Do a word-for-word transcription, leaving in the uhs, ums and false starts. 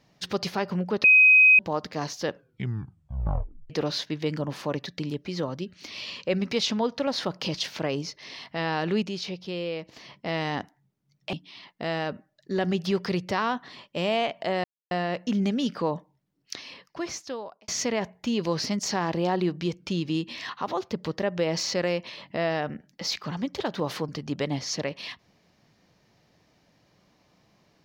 Spotify comunque podcast vi vengono fuori tutti gli episodi, e mi piace molto la sua catchphrase. Uh, lui dice che uh, uh, la mediocrità è uh, il nemico. Questo essere attivo senza reali obiettivi a volte potrebbe essere uh, sicuramente la tua fonte di benessere,